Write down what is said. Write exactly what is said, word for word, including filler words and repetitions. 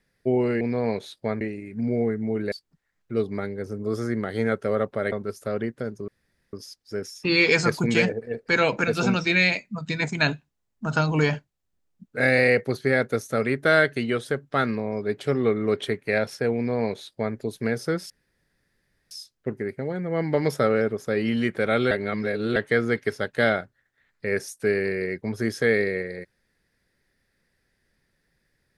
Uy, unos cuantos y muy, muy lejos los mangas. Entonces imagínate ahora para dónde está ahorita. Entonces pues, es, Sí, eso es un escuché, de- pero, pero es entonces un no tiene, no tiene final, no está concluida. eh, pues fíjate, hasta ahorita que yo sepa, no. De hecho, lo, lo chequeé hace unos cuantos meses. Porque dije, bueno, vam- vamos a ver. O sea, ahí literal el hambre, la que es de que saca este, ¿cómo se dice?